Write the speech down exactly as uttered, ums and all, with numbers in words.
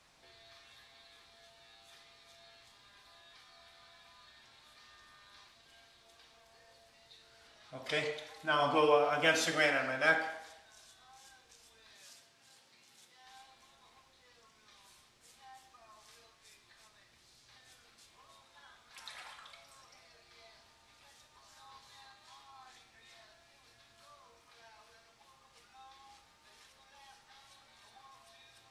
Okay, now I'll go uh, against the grain on my neck.